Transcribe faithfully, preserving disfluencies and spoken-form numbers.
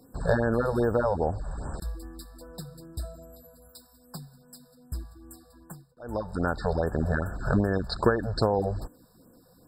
and readily available. I love the natural light in here. I mean, it's great until